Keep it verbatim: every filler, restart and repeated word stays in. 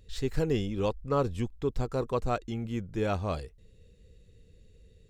সেখানেই রত্নার যুক্ত থাকার কথা ঈঙ্গিত দেয়া হয়